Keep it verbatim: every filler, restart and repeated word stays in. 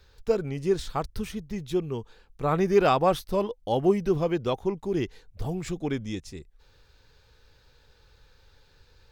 তার নিজের স্বার্থসিদ্ধির জন্য প্রাণীদের আবাসস্থল অবৈধভাবে দখল করে ধ্বংস করে দিয়েছে।